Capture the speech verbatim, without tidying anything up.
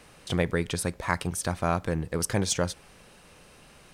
to my break, just like packing stuff up, and it was kind of stressful.